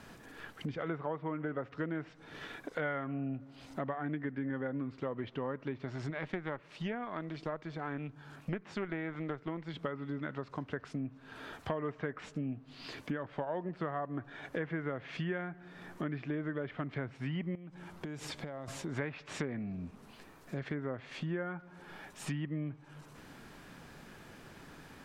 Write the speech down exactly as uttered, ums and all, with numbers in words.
ich nicht alles rausholen will, was drin ist, ähm, aber einige Dinge werden uns, glaube ich, deutlich. Das ist in Epheser vier und ich lade dich ein, mitzulesen. Das lohnt sich bei so diesen etwas komplexen Paulus-Texten, die auch vor Augen zu haben. Epheser vier und ich lese gleich von Vers sieben bis Vers sechzehn. Epheser vier, sieben